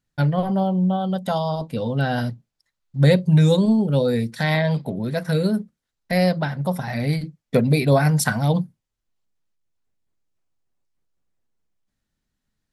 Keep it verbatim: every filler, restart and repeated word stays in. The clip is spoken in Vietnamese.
À, nó nó nó nó cho kiểu là bếp nướng rồi than củi các thứ. Thế bạn có phải chuẩn bị đồ ăn sẵn không?